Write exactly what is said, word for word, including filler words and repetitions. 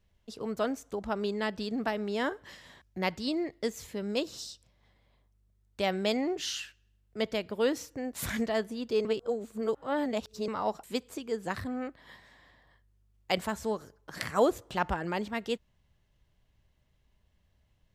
Nicht umsonst Dopamin Nadine bei mir. Nadine ist für mich der Mensch mit der größten Fantasie, den wir auch witzige Sachen einfach so rausplappern. Manchmal geht